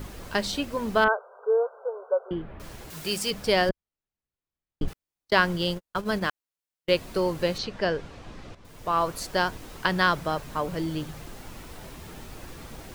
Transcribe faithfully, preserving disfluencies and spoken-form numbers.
ꯑꯁꯤꯒꯨꯝꯕ ꯀꯦꯁꯁꯤꯡꯗꯗꯤ ꯗꯤꯖꯤꯇꯦꯜ ꯆꯥꯡꯌꯦꯡ ꯑꯃꯅ ꯔꯦꯛꯇꯣꯚꯦꯁꯤꯀꯜ ꯄꯥꯎꯆꯇ ꯑꯅꯥꯕ ꯐꯥꯎꯍꯜꯂꯤ꯫